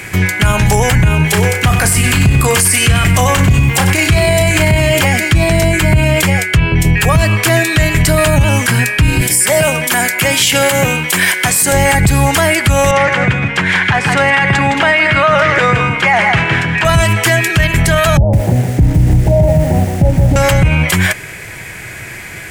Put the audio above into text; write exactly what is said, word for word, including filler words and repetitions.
Nambo, nambo, makasiko siya oh. Okay, yeah, yeah, yeah, yeah, yeah. Watemento kabisa leo na kesho. I swear to my God, I swear to my God, yeah. Watemento